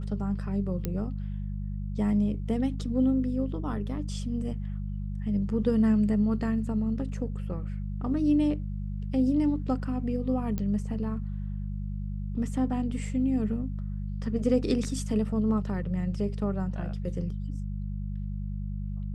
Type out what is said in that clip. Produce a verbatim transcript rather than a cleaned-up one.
ortadan kayboluyor. Yani demek ki bunun bir yolu var. Gerçi şimdi hani bu dönemde, modern zamanda çok zor. Ama yine e, yine mutlaka bir yolu vardır. Mesela mesela ben düşünüyorum. Tabii direkt ilk iş telefonumu atardım. Yani direkt oradan takip Evet. edileceğiz.